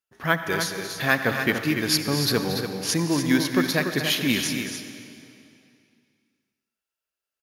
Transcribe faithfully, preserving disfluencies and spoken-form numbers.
Practice, pack of fifty disposable, single-use protective sheaths.